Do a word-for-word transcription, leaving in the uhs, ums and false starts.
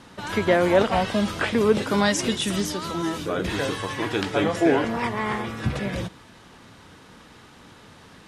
Que Gabriel rencontre Claude. Comment est-ce que tu vis ce tournage? Bah écoute, franchement t'as une taille pro hein. Voilà.